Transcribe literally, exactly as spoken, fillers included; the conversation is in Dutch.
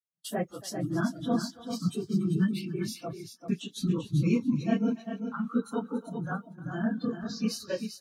Feit zijn naam, zoals natuurlijk mensen die budgets nog levend hebben aangetrokken, omdat daar toch precies